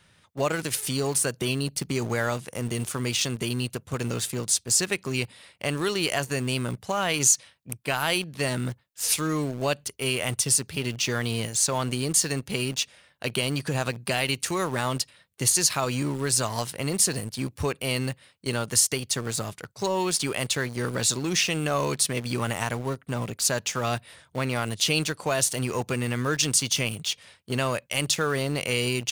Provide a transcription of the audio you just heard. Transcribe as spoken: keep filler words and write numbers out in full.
what are the fields that they need to be aware of and the information they need to put in those fields specifically, and really, as the name implies, guide them through what a anticipated journey is. So on the incident page, again, you could have a guided tour around this is how you resolve an incident. You put in, you know, the states are resolved or closed. You enter your resolution notes. Maybe you want to add a work note, et cetera. When you're on a change request and you open an emergency change, you know, enter in a